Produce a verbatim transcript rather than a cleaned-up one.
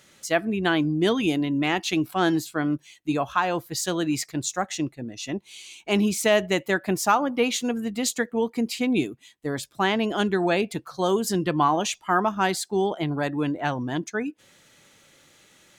seventy-nine million dollars in matching funds from the Ohio Facilities Construction Commission. And he said that their consolidation of the district will continue. There is planning underway to close and demolish Parma High School and Redwood Elementary.